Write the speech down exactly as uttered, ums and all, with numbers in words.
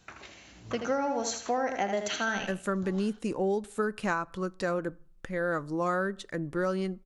The girl was four at the time. And from beneath the old fur cap looked out a pair of large and brilliant